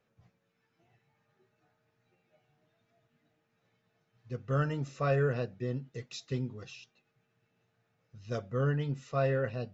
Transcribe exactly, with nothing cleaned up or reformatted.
The burning fire had been extinguished. The burning fire had